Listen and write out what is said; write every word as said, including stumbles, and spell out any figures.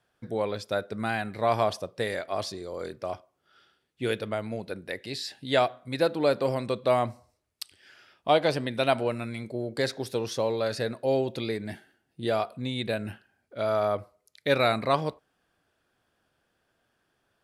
puolesta, että mä en rahasta tee asioita, joita mä en muuten tekisi. Ja mitä tulee tuohon tota, aikaisemmin tänä vuonna niin kuin keskustelussa olleeseen Outlin ja niiden ää, erään rahoittamiseen,